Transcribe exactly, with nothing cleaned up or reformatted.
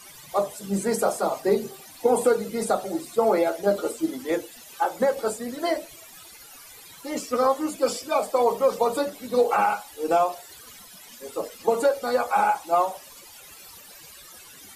optimiser sa santé, consolider sa position et admettre ses limites. Admettre ses limites. Et je suis rendu ce que je suis à cet âge-là. Je vais-tu être plus gros? Ah, non. C'est ça. Je vais-tu être meilleur? Ah, non.